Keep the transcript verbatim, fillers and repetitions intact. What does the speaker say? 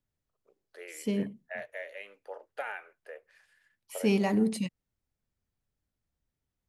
Devi- Sì, è, è- è importante. sì, la luce